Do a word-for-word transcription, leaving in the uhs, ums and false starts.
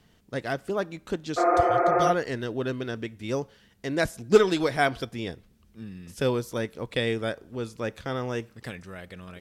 Like, I feel like you could just talk about it and it wouldn't have been a big deal. And that's literally what happens at the end. Mm. So it's like, okay, that was like kind of like... They're kind of dragging on it.